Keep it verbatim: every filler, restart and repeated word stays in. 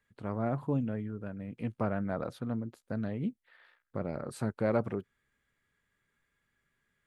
trabajo y no ayudan en, en para nada, solamente están ahí para sacar a